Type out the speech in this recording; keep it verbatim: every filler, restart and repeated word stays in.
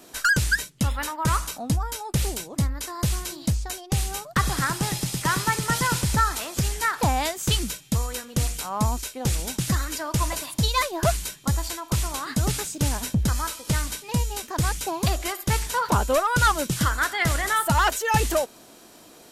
飛ぶの頃お前もどう？眠た後に一緒に寝よう。あと半分頑張りましょう。さあ変身だ。変身棒読みで。あー好きだよ。感情を込めて好きだよ。私のことはどうかしら。かまってちゃん。ねえねえかまって。エクスペクトパトローナム。放て俺のサーチライト。